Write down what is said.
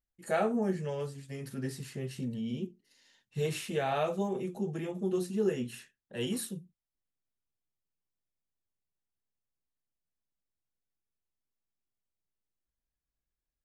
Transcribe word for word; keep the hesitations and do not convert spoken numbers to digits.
Picavam as nozes dentro desse chantilly, recheavam e cobriam com doce de leite. É isso?